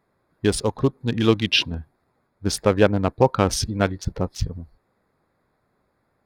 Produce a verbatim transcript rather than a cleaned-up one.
"Jest okrutny i logiczny, wystawiany na pokaz i na licytację."